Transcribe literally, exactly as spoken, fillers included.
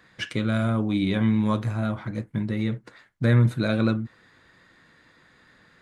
مشكلة ويعمل مواجهة وحاجات من دي. دايما في الأغلب